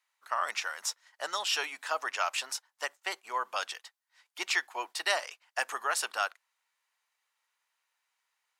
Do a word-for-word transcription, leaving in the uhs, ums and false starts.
car insurance, and they'll show you coverage options that fit your budget. Get your quote today at Progressive dot com.